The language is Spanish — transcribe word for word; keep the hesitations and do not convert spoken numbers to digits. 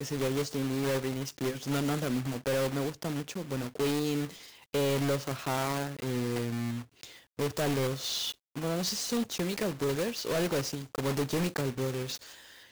qué sé yo, Justin Bieber, Britney Spears, no, no es lo mismo, pero me gusta mucho, bueno, Queen, eh, los Ajá, eh, me gustan los, bueno, no sé si son Chemical Brothers o algo así, como The Chemical Brothers.